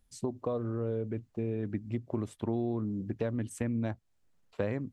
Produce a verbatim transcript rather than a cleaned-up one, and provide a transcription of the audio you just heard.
سكر، بت بتجيب كوليسترول، بتعمل سمنة، فاهم؟